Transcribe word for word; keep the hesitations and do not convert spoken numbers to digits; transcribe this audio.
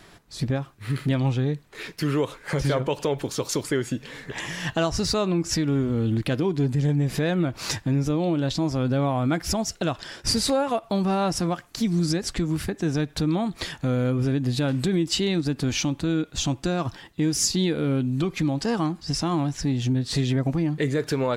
Super, bien mangé. Toujours, c'est Toujours. important pour se ressourcer aussi. Alors ce soir, donc, c'est le, le cadeau de D L M F M. Nous avons la chance d'avoir Maxence. Alors ce soir, on va savoir qui vous êtes, ce que vous faites exactement. Euh, vous avez déjà deux métiers, vous êtes chanteur, chanteur et aussi euh, documentaire, hein, c'est ça, hein, c'est, si j'ai bien compris. Hein. Exactement,